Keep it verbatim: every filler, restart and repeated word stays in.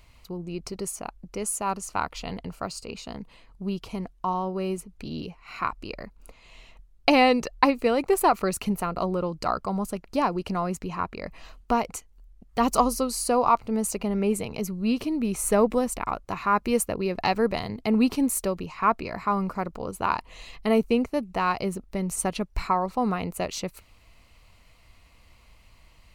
will lead to dis- dissatisfaction and frustration. We can always be happier. And I feel like this at first can sound a little dark, almost like, yeah, we can always be happier. But that's also so optimistic and amazing, is we can be so blissed out, the happiest that we have ever been, and we can still be happier. How incredible is that? And I think that that has been such a powerful mindset shift